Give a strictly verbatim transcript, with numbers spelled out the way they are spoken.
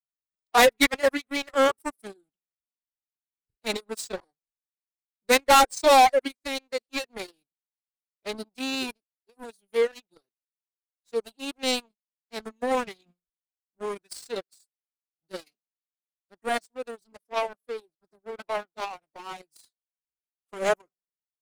I have given every green herb for food. And it was so. Then God saw everything that he had made, and indeed it was very good. So the evening and the morning were the sixth day. The grass withers and the flower fades, but the word of our God abides forever.